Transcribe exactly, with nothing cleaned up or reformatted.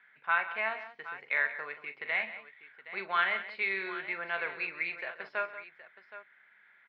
podcast. This is Erica with you today. We wanted to do another We Reads episode.